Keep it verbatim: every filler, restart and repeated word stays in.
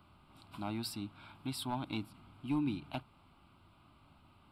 Now you see this one is Yumi.